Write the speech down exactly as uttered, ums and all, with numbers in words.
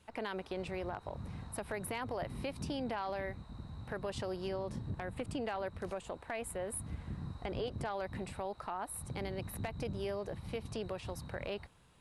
economic injury level. So for example, at fifteen dollars per bushel yield, or fifteen dollars per bushel prices, an eight dollar control cost, and an expected yield of fifty bushels per acre,